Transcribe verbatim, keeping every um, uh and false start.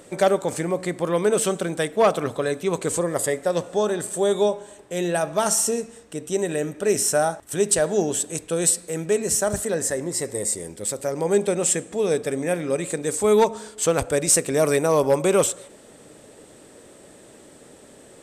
Caro confirmó que por lo menos son treinta y cuatro los colectivos que fueron afectados por el fuego en la base que tiene la empresa Flecha Bus, esto es en Vélez Sarsfield al seis mil setecientos. Hasta el momento no se pudo determinar el origen del fuego, son las pericias que le ha ordenado a bomberos